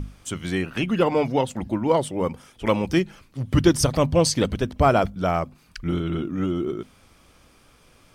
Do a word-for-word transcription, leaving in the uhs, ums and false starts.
se faisait régulièrement voir sur le couloir, sur, sur la montée, où peut-être certains pensent qu'il a peut-être pas la, la, le, le,